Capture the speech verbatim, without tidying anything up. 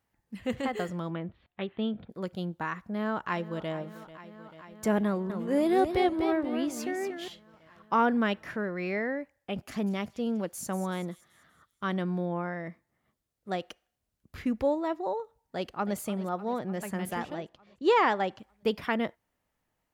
had those moments. I think looking back now, I would have done a little bit more research on my career and connecting with someone on a more like pupil level, like on the same level, in the sense that like, yeah, like they kind of